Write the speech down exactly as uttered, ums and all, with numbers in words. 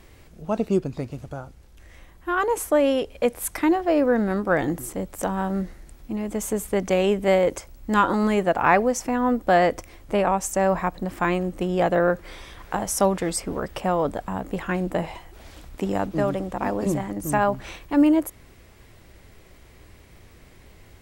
What have you been thinking about? Honestly, it's kind of a remembrance. It's, um, you know, this is the day that not only that I was found, but they also happened to find the other uh, soldiers who were killed uh, behind the, the uh, building mm-hmm. that I was in. Mm-hmm. So, I mean, it's